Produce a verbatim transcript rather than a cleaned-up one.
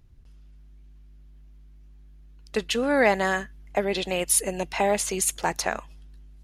The Juurena originates in the Paresis Plateau.